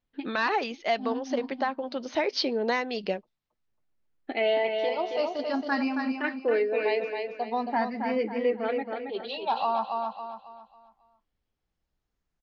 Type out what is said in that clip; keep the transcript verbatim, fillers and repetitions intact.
Mas é bom sempre estar com tudo certinho, né, amiga? É, aqui eu não sei se adiantaria muita coisa, mas essa vontade de, de levar minha carteirinha, ó,